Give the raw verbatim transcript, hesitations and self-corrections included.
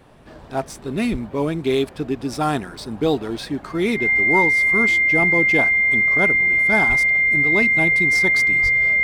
That's the name Boeing gave to the designers and builders who created the world's first jumbo jet, incredibly fast, in the late nineteen sixties.